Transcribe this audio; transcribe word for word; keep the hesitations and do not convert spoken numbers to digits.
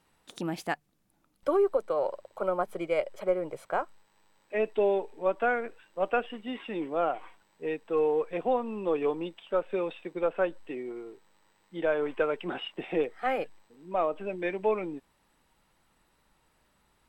聞きました。どういうことをこの祭りでされるんですか？えーと、わた私自身は、えーと、絵本の読み聞かせをしてくださいっていう依頼をいただきまして、はい、まあ、私はメルボルンに